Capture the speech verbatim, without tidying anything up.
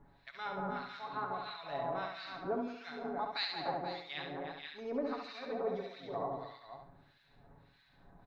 มาข้ออ้างมาแหลมากแล้วมึงมาแปะแปะอย่างเงี้ยมึงยังไม่ทำให้เป็นประโยชน์อีกหรอ